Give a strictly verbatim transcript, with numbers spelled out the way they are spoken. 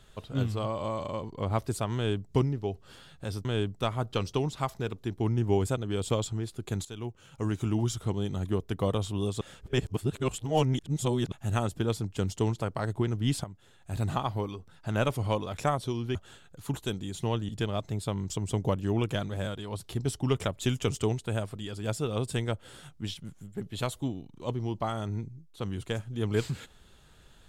Mm. Altså, og, og, og haft det samme bundniveau. Altså, med, der har John Stones haft netop det bundniveau, især når vi også har mistet Cancelo, og Rico Lewis er kommet ind og har gjort det godt og så videre. Så, så han har en spiller som John Stones, der bare kan gå ind og vise ham, at han har holdet. Han er der for holdet og er klar til at udvikle fuldstændig snorlig i den retning, som, som, som Guardiola gerne vil have. Og det er også et kæmpe skulderklap til John Stones, det her, fordi altså, jeg sidder også og tænker, hvis, hvis jeg skulle op imod Bayern, som vi jo skal lige om lidt,